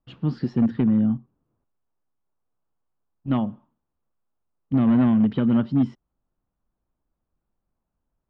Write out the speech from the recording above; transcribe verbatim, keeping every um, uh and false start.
Je pense que Sentry est meilleur. Non. Non, bah non, les pierres de l'infini,